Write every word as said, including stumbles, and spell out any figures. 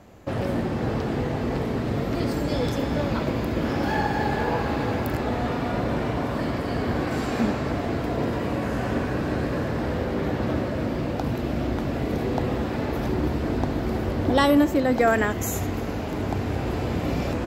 Malayo na sila, Jonax.